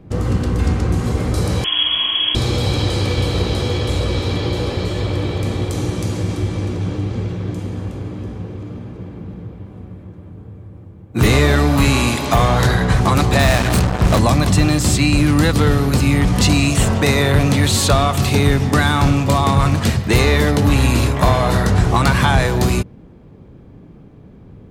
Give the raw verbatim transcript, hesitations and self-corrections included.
Along the Tennessee River with your teeth bare and your soft hair brown blonde. There we are on a highway.